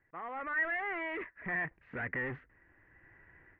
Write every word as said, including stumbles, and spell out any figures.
Follow my lead! Suckers.